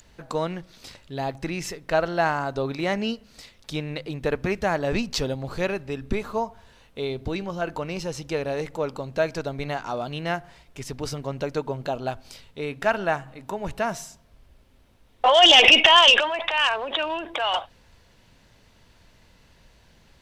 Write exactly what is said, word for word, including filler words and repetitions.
con la actriz Carla Dogliani, quien interpreta a la Bicho, la mujer del Pejo. Eh, pudimos dar con ella, así que agradezco el contacto también a, a Vanina, que se puso en contacto con Carla. Eh, Carla, ¿cómo estás? Hola, ¿qué tal? ¿Cómo estás? Mucho gusto.